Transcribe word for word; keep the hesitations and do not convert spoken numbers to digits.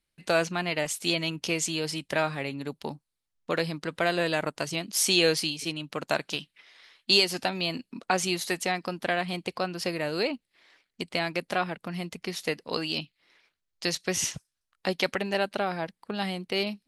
De todas maneras, tienen que sí o sí trabajar en grupo. Por ejemplo, para lo de la rotación, sí o sí, sin importar qué. Y eso también, así usted se va a encontrar a gente cuando se gradúe y tenga que trabajar con gente que usted odie. Entonces, pues, hay que aprender a trabajar con la gente